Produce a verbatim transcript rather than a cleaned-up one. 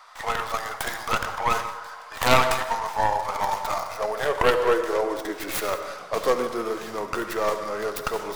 players on your team that can play. You got to keep them involved at all times. You know, when you're a great player, you can always get your shot. I thought he did a you know good job. You know, he has a couple of